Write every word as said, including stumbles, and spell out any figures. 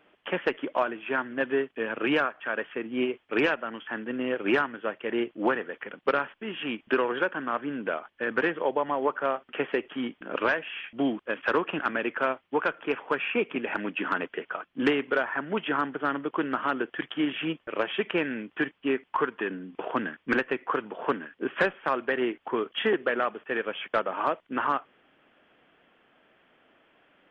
کسکی آل جام نبه ریا چارەسەریê ریا danûsendinê riya mizakerê were vekirin. Bi rastî jî di rojilata navîn da Birêz Obama weka kesekî reş bû serokên Amerîka weka kêfxweşiyekî li hemû cîhanê pêkat. Lê bira hemû cîhan bizanin bikun niha li Tirkiye jî reşikên Tirkiye Kurdin bixwine, milletê Kurd bixwine. Sed sal berê ku çi bela bi serê reşika da hat niha